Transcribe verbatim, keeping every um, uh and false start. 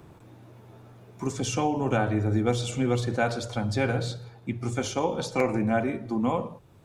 Professor honorari de diverses universitats estrangeres i professor extraordinari d'honor